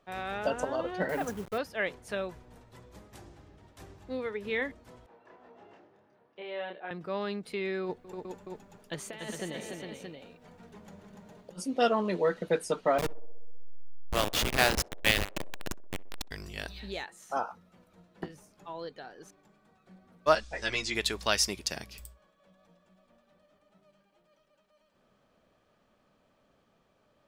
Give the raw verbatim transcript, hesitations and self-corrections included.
Uh, That's a lot of turns. That wasn't close. Alright, so move over here. And I'm going to assassinate. assassinate. Doesn't that only work if it's surprise? Well, she has advantage yet. Yes. Ah. Is all it does. But that means you get to apply sneak attack.